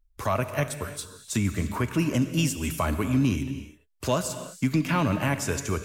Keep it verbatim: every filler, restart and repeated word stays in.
product experts, so you can quickly and easily find what you need. Plus, you can count on access to a